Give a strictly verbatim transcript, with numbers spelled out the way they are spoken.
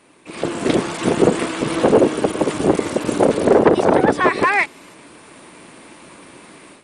These pills are hurt.